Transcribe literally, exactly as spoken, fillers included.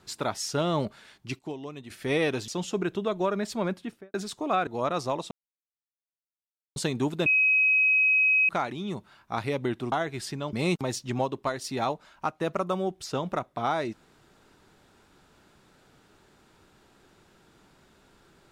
extração, de colônia de férias, são sobretudo agora nesse momento de férias escolar. Agora as aulas são, sem dúvida, um carinho a reabertura do parque, se não, mas de modo parcial, até para dar uma opção para pais.